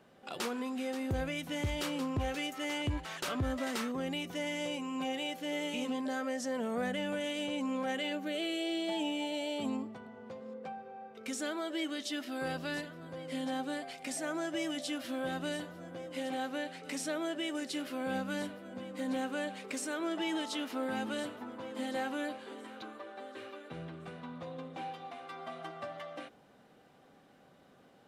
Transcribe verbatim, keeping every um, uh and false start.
I wanna give you everything, everything. I'ma buy you anything, anything. Even diamonds in a wedding ring, wedding ring. Cause I'ma be with you forever and ever. Cause I'ma be with you forever and ever. Cause I'ma be with you forever and ever. Cause I'ma be with you forever and ever.